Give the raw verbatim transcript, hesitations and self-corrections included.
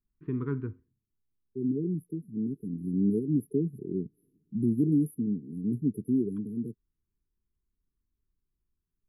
في المجال ده؟ المجال مفتوح عامةً، يعني المجال مفتوح وبييجي له ناس من أماكن كتير، يعني أنت عندك